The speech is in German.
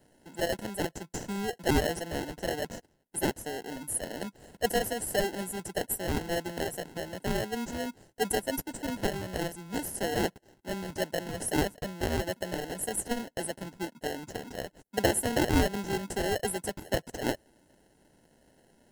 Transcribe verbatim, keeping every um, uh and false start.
seine, seine Struktur, seine, seine, seine, the difference between him and his used and the benefit and the system is a complete benefit. The best thing that I'm having to is it's a